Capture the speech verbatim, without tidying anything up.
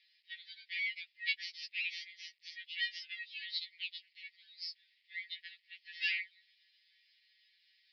Mixed spices, such as are used in making pickles, blended up with the fat.